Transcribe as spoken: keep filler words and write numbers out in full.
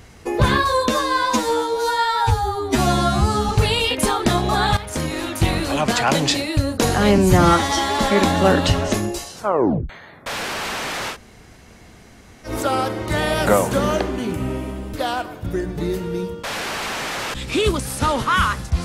I have a challenge. I am not here to flirt. Oh. Go. He was so hot.